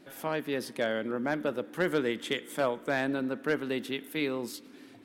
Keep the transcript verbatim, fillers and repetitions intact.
five years ago and remember the privilege it felt then and the privilege it feels